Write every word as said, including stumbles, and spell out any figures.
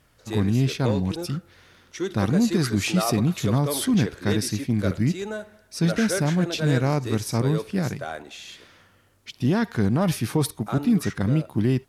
Gonie al morții, dar nu dezlușise niciun alt sunet care să-i fi îngăduit să-și dea seama cine era adversarul fiarei. Știa că n-ar fi fost cu putință ca micul ei